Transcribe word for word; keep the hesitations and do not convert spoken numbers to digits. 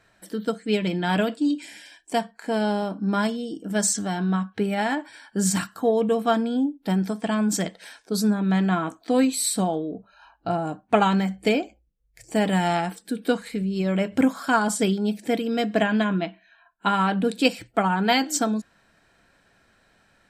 v tuto chvíli narodí, tak mají ve své mapě zakódovaný tento tranzit. To znamená, to jsou planety, které v tuto chvíli procházejí některými branami. A do těch planet samozřejmě